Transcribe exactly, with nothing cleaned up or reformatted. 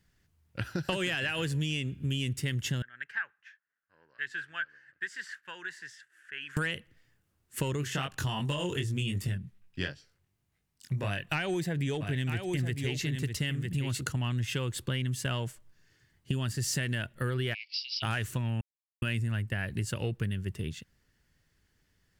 Oh yeah, that was me and me and Tim chilling on the couch. Hold on, this is one. This is Fotis's favorite Photoshop combo is me and Tim. Yes. But I always have the open invi- invitation the open to Tim. Invitation. He wants to come on the show, explain himself. He wants to send an early access iPhone or anything like that. It's an open invitation.